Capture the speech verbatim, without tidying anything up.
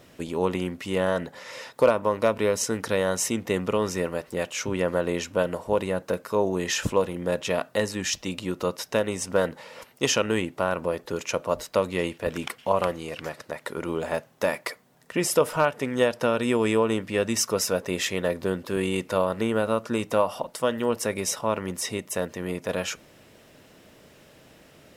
olimpián. Korábban Gabriel Sncrayan szintén bronzérmet nyert súlyemelésben, Henriette Kau és Florin Merja ezüstig jutott teniszben, és a női párbajtőr csapat tagjai pedig aranyérmeknek örülhettek. Christoph Harting nyerte a riói olimpia diszkoszvetésének döntőjét, a német atléta hatvannyolc egész harminchét centiméteres